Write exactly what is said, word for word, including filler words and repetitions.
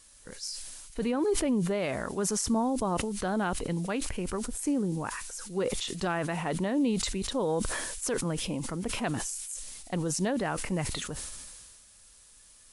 For the only thing there was a small bottle done up in white paper with sealing wax, which, Diva had no need to be told, certainly came from the chemist's, and was no doubt connected with